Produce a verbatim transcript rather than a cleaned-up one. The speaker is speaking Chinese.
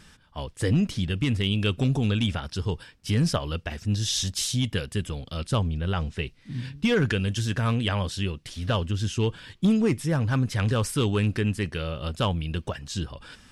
哦，整体的变成一个公共的立法之后，减少了 百分之十七 的这种呃照明的浪费。嗯、第二个呢，就是刚刚杨老师有提到，就是说因为这样他们强调色温跟这个呃照明的管制哈、哦。